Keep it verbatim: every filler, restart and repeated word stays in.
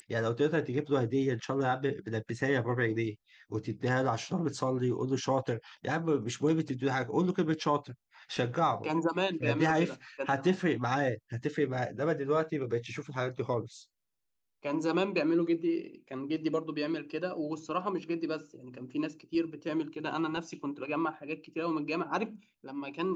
يعني لو تقدر تجيب له هديه ان شاء الله يا عم، بلبسها بربع جنيه وتديها له عشان هو بتصلي، وقول له شاطر يا عم، مش مهم تديله حاجه، قول له كلمه شاطر، شجعه. كان زمان يعني دي بيعملوا هيف... كده، كان زمان. هتفرق معاه، هتفرق معاه، انما دلوقتي ما بقتش اشوف الحاجات دي خالص. كان زمان بيعملوا، جدي كان جدي برضو بيعمل كده، والصراحة مش جدي بس، يعني كان في ناس كتير بتعمل كده. أنا نفسي كنت بجمع حاجات كتير أوي من الجامع، عارف لما كان